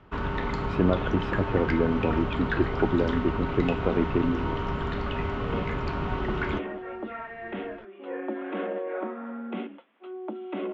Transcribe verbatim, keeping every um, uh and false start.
Ces matrices interviennent dans l'étude des problèmes de complémentarité linéaire.